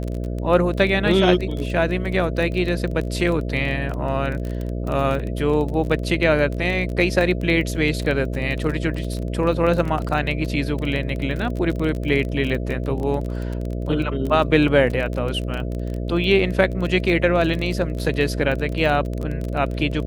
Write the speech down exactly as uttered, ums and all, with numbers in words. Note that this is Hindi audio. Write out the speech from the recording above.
और होता क्या है ना, शादी शादी में क्या होता है कि जैसे बच्चे होते हैं और जो वो बच्चे क्या करते हैं, कई सारी प्लेट्स वेस्ट कर देते हैं, छोटी छोटी थोड़ा थोड़ा सा खाने की चीज़ों को लेने के लिए ना पूरी पूरी प्लेट ले लेते हैं, तो वो लंबा बिल बैठ जाता है उसमें। तो ये इनफैक्ट मुझे केटर वाले ने ही सजेस्ट करा था कि आप आपकी जो